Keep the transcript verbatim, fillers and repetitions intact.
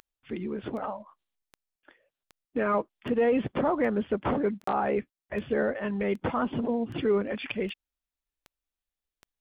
for you as well. Now, today's program is supported by Pfizer and made possible through an education